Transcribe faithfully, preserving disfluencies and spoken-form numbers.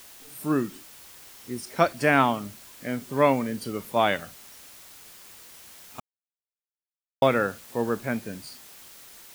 fruit is cut down and thrown into the fire. Water for repentance.